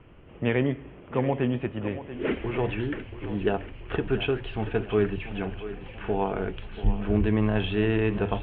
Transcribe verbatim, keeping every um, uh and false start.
Mais Rémi, comment t'es venue cette idée? Aujourd'hui, il y a très peu de choses qui sont faites pour les étudiants, pour euh, qui vont déménager, d'avoir